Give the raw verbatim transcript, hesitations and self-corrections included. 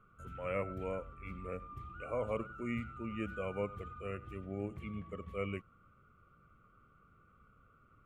फरमाया हुआ इल्म है। यहाँ हर कोई तो ये दावा करता है कि वो इल्म करता है, लेकिन